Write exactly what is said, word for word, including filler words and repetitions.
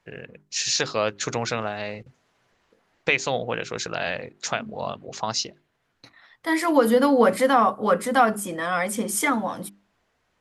呃，是适合初中生来背诵或者说是来揣摩某方写。但是我觉得我知道，我知道济南，而且向往去。